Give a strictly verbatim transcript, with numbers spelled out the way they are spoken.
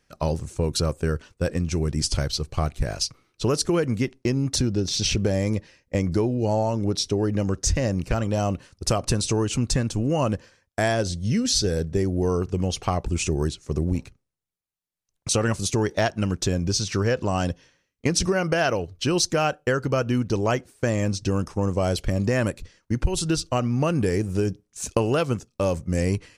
all the folks out there that enjoy these types of podcasts. So let's go ahead and get into the shebang and go along with story number ten, counting down the top ten stories from ten to one, as you said they were the most popular stories for the week. Starting off with the story at number ten, this is your headline: Instagram battle, Jill Scott, Erykah Badu delight fans during coronavirus pandemic. We posted this on Monday, the eleventh of May,